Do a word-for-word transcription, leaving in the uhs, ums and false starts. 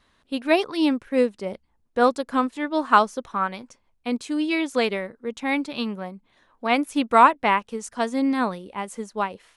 He greatly improved it, built a comfortable house upon it, and two years later returned to England, whence he brought back his cousin Nellie as his wife.